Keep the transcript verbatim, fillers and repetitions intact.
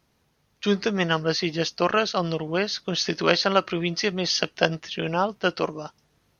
Juntament amb les illes Torres al nord-oest constitueixen la província més septentrional de Torba.